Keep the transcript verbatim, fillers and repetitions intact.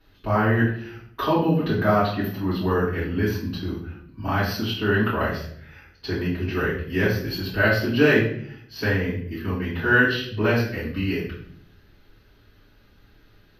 inspired, come over to God's Gift Through His Word and listen to my sister in Christ, Tanika Drake. Yes, this is Pastor Jay saying, if you want to be encouraged, blessed, and be it.